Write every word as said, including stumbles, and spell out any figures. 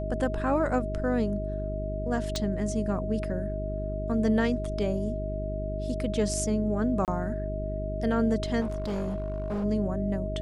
but the power of purring left him as he got weaker. On the ninth day, he could just sing one bar, and on the tenth day, only one note.